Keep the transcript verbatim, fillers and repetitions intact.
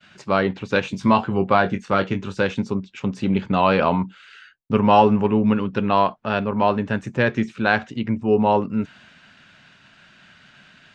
zwei Intro-Sessions mache, wobei die zweite Intro-Session schon ziemlich nahe am normalen Volumen und der na- äh, normalen Intensität ist. Vielleicht irgendwo mal ein